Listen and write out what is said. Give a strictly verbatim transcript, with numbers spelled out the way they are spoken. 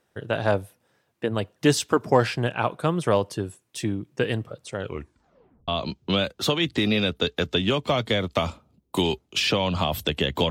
that have been like disproportionate outcomes relative to the inputs, right? Uh, me sovittiin niin, että, että joka kerta, kun Sean Huff tekee